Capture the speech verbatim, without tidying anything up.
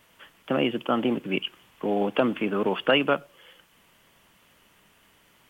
تميز بتنظيم كبير وتم في ظروف طيبة.